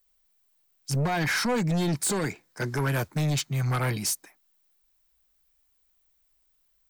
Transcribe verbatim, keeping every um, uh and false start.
С большой гнильцой, как говорят нынешние моралисты.